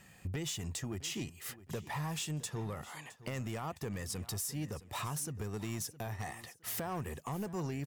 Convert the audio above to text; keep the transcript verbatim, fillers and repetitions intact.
ambition to achieve, the passion to learn, and the optimism to see the possibilities ahead. Founded on a belief